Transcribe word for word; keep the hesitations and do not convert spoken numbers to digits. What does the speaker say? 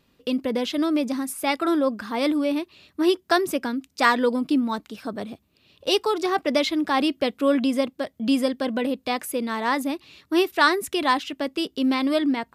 इन प्रदर्शनों में जहां सैकड़ों लोग घायल हुए हैं, वहीं कम से कम चार लोगों की मौत की खबर है। एक और जहां प्रदर्शनकारी पेट्रोल डीजल पर डीजल पर बढ़े टैक्स से नाराज हैं, वहीं फ्रांस के राष्ट्रपति इमैनुएल मैक्रों